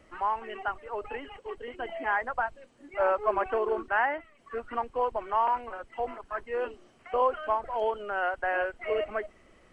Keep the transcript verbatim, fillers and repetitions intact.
มองเรียนต่างที่โอทริสโอทริสชายนะบ้านก็มาโชว์รวมได้คือขนมโกลบ่มน้องทมกับมายื่นโดยมองโอนแต่คือทำไม